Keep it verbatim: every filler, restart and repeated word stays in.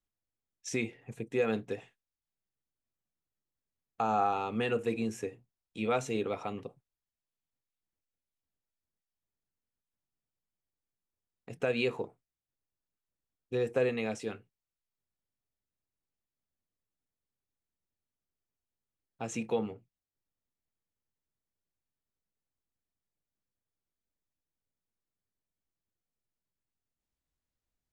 Sí, efectivamente, a menos de quince y va a seguir bajando. Está viejo, debe estar en negación. Así como,